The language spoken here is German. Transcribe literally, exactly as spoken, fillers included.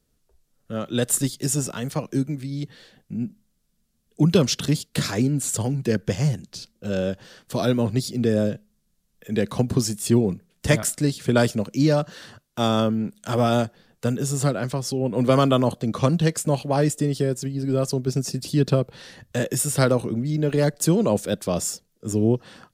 Ja, letztlich ist es einfach irgendwie n- unterm Strich kein Song der Band. Äh, vor allem auch nicht in der, in der Komposition. Textlich ja. vielleicht noch eher, ähm, aber dann ist es halt einfach so, und wenn man dann auch den Kontext noch weiß, den ich ja jetzt, wie gesagt, so ein bisschen zitiert habe, äh, ist es halt auch irgendwie eine Reaktion auf etwas. So.